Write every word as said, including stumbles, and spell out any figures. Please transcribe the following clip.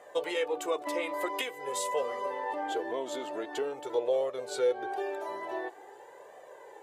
will be able to obtain forgiveness for you. So Moses returned to the Lord and said,